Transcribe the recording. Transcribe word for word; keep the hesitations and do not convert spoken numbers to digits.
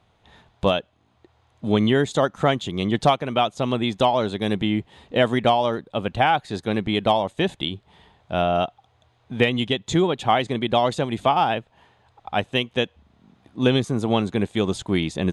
But when you start crunching and you're talking about some of these dollars are going to be, every dollar of a tax is going to be a dollar fifty, uh, then you get two of which high is going to be a dollar seventy-five. I think that Livingston's the one who's going to feel the squeeze, and